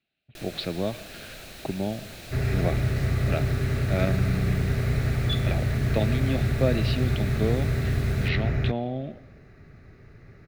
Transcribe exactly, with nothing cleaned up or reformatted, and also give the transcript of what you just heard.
pour savoir comment on va. Voilà. Euh, alors, t'en ignores pas les signaux de ton corps. J'entends